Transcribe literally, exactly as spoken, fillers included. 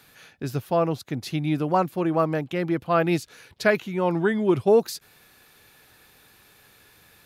as the finals continue. The one forty-one Mount Gambier Pioneers taking on Ringwood Hawks.